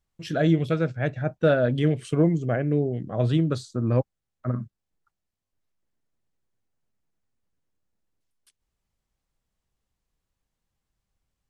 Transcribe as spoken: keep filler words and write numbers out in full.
مش لاي مسلسل في حياتي حتى جيم اوف ثرونز مع انه عظيم، بس اللي هو انا.